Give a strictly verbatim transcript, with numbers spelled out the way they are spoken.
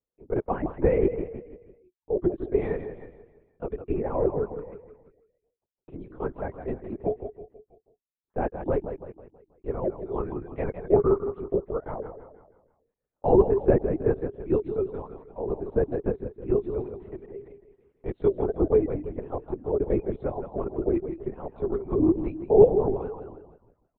But if I say over the span of an eight-hour workday, can you contact ten people? That's like, you know, one and a quarter people per hour. All of a sudden, it doesn't feel so daunting. All of a sudden, it doesn't feel so intimidating. And so one of the ways that you can help to motivate yourself, one of the ways that you can help to remove the overwhelm